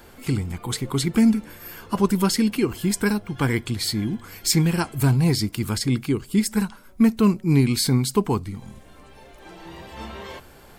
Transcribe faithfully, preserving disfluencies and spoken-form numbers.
χίλια εννιακόσια είκοσι πέντε, από τη Βασιλική Ορχήστρα του Παρεκκλησίου, σήμερα Δανέζικη Βασιλική Ορχήστρα, με τον Νίλσεν στο πόντιο.